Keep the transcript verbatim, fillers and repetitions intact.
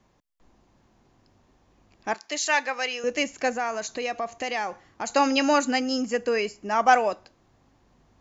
Артыша говорил, и ты сказала, что я повторял. А что мне можно ниндзя, то есть наоборот?